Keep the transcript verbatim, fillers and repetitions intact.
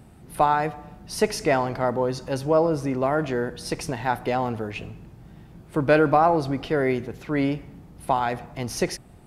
five six gallon carboys, as well as the larger six and a half gallon version. For better bottles, we carry the three, five, and six